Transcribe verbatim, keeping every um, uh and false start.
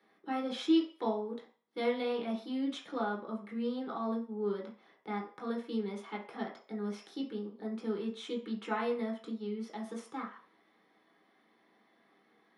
By the sheepfold there lay a huge club of green olive wood that Polyphemus had cut and was keeping until it should be dry enough to use as a staff.